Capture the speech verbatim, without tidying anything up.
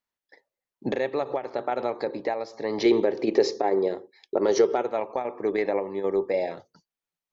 Rep la quarta part del capital estranger invertit a Espanya, la major part del qual prové de la Unió Europea.